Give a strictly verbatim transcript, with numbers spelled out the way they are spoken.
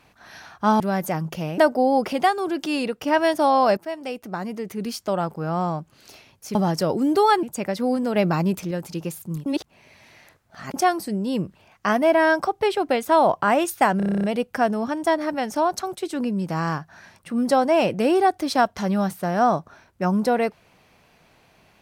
아, 지루하지 않게 한다고 계단 오르기 이렇게 하면서 에프엠 데이트 많이들 들으시더라고요. 지금, 어, 맞아. 운동한 제가 좋은 노래 많이 들려드리겠습니다. 한창수님, 아내랑 커피숍에서 아이스 아메리카노 한잔 하면서 청취 중입니다. 좀 전에 네일 아트샵 다녀왔어요. 명절에